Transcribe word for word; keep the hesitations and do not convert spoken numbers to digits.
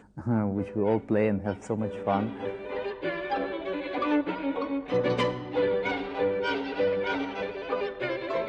which we all play and have so much fun.